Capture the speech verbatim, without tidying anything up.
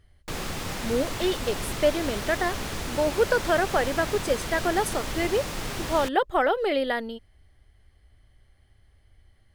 ମୁଁ ଏଇ ଏକ୍ସପେରିମେଣ୍ଟଟା ବହୁତ ଥର କରିବାକୁ ଚେଷ୍ଟା କଲା ସତ୍ତ୍ୱେ ବି ଭଲ ଫଳ ମିଳିଲାନି ।